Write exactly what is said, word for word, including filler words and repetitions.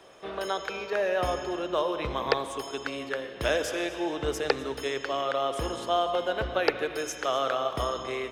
मना की जय आतुर दौरी महासुख दी जय, वैसे कूद सिंधु के पारा, सुरसा बदन पैठ बिस्तारा आगे